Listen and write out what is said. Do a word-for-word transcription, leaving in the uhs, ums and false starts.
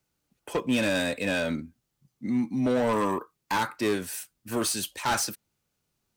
put me in a in a more active versus passive